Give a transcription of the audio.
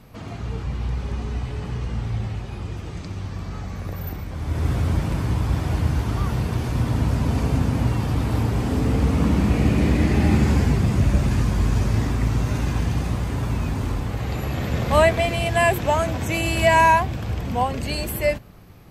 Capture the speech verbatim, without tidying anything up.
Oi meninas, bom dia! Bom dia em